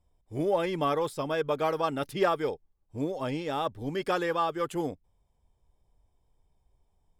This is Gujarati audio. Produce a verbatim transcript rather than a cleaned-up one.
હું અહીં મારો સમય બગાડવા નથી આવ્યો! હું અહીં આ ભૂમિકા લેવા આવ્યો છું.